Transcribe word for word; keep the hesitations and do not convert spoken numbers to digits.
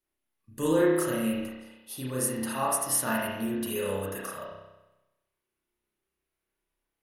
Bullard claimed he was in talks to sign a new deal with the club.